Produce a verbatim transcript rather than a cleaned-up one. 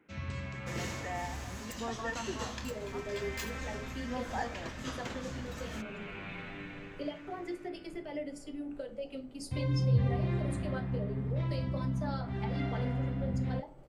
Electron जिस तरीके से पहले डिस्ट्रीब्यूट करते हैं कि उनकी स्पिन सेम रहे, फिर उसके बाद पेयरिंग हो, तो ये कौन सा पॉलीमॉर्फिज्म प्रिंसिपल है?